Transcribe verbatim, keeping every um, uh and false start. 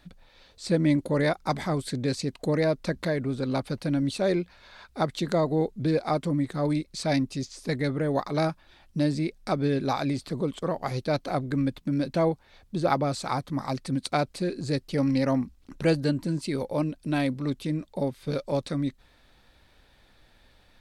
ሰሜን ኮሪያ ኣብ ሓውስ ደሴት ኮሪያ ተካይዶ ዘላ ፈተነ ሚሳኤል ኣብ ቺካጎ ብኣቶሚካዊ ሳይንቲስት ተገብረ ዋዕላ ነዚ ኣብ ላዕሊ ዝተገልጹ ረቑሒታት ኣብ ግምት ብምእታው ብዛዕባ ሰዓት መዓልቲ ምጽኣት ዘትዮም ነይሮም። ፕሬዚደንትን ሲኦኦን ናይ ብሉቲን ኦፍ ኣቶሚክ